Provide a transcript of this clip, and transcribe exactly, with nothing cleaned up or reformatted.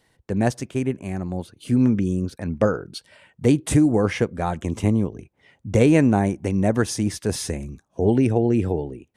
domesticated animals, human beings, and birds. They too worship God continually. Day and night, they never cease to sing, Holy, holy, holy